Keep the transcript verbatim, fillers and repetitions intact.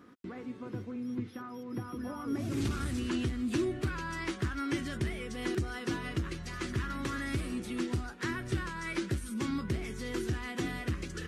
Ready for the queen, we shout out loud. Oh, I'm making money and you cry. I don't need your baby boy vibe. I don't wanna hate you or I try. This is for my bitches, right?